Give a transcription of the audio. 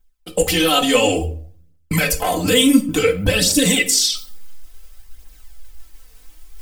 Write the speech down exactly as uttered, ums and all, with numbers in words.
Op je radio. Met alleen de beste hits.